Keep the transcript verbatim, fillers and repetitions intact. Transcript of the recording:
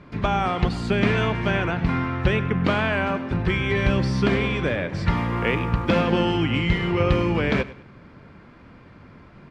by myself, and I think about the P L C. That's A W O L.